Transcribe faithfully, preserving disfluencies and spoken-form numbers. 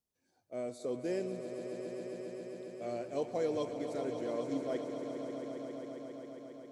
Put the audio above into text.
Uh, so then uh, El Pollo Loco gets out of jail. He's like,